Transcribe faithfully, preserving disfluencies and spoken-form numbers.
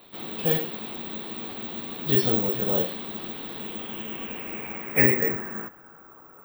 Okay? Do something with your life. Anything.